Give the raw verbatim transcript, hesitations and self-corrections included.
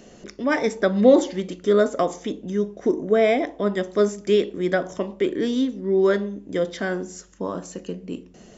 What is the most ridiculous outfit you could wear on your first date without completely ruin your chance for a second date?